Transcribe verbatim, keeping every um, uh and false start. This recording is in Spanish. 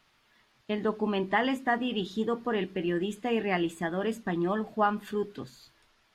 El documental está dirigido por el periodista y realizador español Juan Frutos.